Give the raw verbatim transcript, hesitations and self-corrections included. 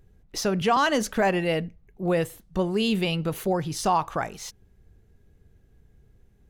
So John is credited with believing before he saw Christ.